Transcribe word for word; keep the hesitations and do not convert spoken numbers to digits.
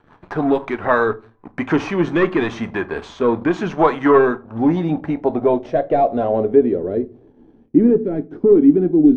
to look at her because she was naked as she did this. So this is what you're leading people to go check out now on a video, right? Even if I could, even if it was